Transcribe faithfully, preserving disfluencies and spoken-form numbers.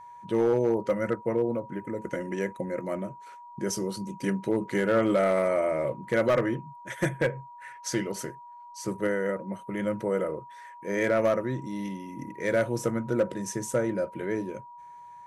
Yo también recuerdo una película que también veía con mi hermana de hace bastante tiempo, que era la, que era Barbie. Sí, lo sé. Súper masculino empoderado. Era Barbie y era justamente la princesa y la plebeya.